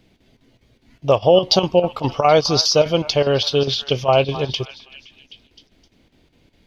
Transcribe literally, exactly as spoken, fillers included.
The whole temple comprises seven terraces divided into